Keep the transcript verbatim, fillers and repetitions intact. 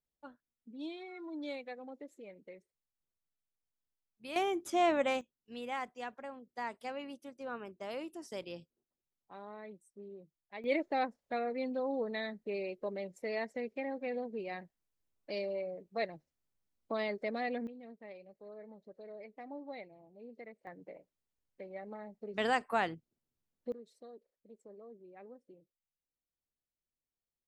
Ah, bien, muñeca, ¿cómo te sientes? Bien, chévere. Mira, te iba a preguntar, ¿qué habéis visto últimamente? ¿Habéis visto series? Ay, sí. Ayer estaba, estaba viendo una que comencé hace creo que dos días. Eh, bueno, con el tema de los niños ahí, no puedo ver mucho, pero está muy bueno, muy interesante. Se llama Cris- ¿Verdad? ¿Cuál? Cruzo- Crisology, algo así.